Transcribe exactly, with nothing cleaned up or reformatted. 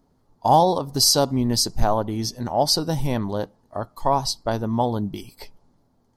All of the sub-municipalities and also the hamlet are crossed by the Molenbeek.